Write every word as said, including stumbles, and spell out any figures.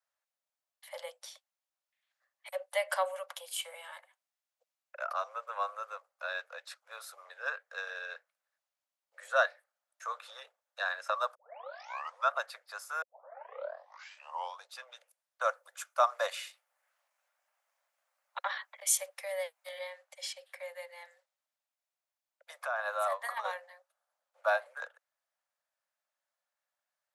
Felek. Hep de kavurup geçiyor yani. E, anladım anladım. Evet açıklıyorsun bir de. E, güzel. Çok iyi. Yani sana ben açıkçası olduğu için bir dört buçuktan beş. Ah teşekkür ederim. Teşekkür ederim. Bir tane daha oku. Sende ne var ne? Ben de